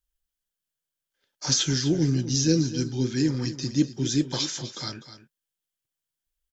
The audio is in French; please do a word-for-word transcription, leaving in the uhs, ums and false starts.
À ce jour, une dizaine de brevets ont été déposés par Focal.